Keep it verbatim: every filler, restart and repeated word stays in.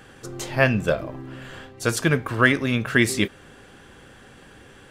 ten though. So that's going to greatly increase the